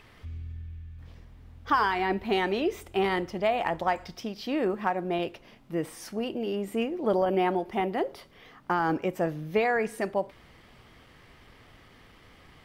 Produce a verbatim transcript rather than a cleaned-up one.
Hi, I'm Pam East, and today I'd like to teach you how to make this sweet and easy little enamel pendant. Um, it's a very simple